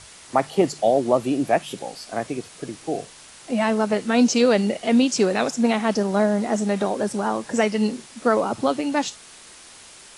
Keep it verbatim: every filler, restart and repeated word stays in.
my kids all love eating vegetables, and I think it's pretty cool. Yeah, I love it. Mine too, and, and me too. And that was something I had to learn as an adult as well, because I didn't grow up loving vegetables.